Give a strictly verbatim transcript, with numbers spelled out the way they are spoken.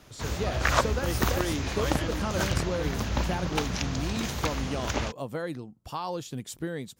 Yeah, so that's, that's those are the kind of ancillary categories you need from Young, a, a very polished and experienced